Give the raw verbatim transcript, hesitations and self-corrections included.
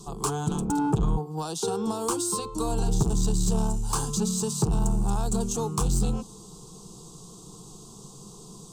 I ran up the door, I shot my wrist, it go like sha sha sha, sha sha sha. I got your bitch sing.